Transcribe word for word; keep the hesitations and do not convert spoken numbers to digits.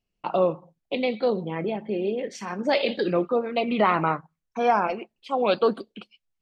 À, ờ em đem cơm ở nhà đi à? Thế sáng dậy em tự nấu cơm em đem đi làm à? Hay là xong rồi tôi